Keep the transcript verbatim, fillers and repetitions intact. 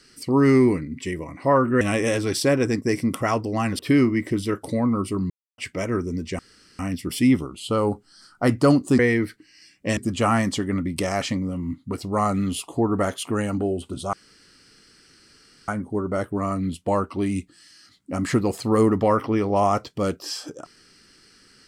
through, and Javon Hargrave. And I, as I said, I think they can crowd the line too because their corners are much better than the Giants receivers. So I don't think Dave and the Giants are going to be gashing them with runs, quarterback scrambles, design quarterback runs, Barkley. I'm sure they'll throw to Barkley a lot, but